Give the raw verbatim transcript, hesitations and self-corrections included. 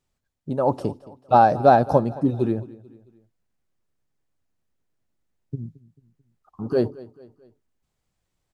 Yine okey. Gayet gayet komik, güldürüyor. Okey.